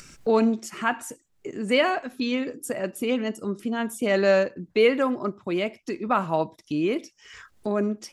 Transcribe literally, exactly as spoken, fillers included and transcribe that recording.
und hat sehr viel zu erzählen, wenn es um finanzielle Bildung und Projekte überhaupt geht. Und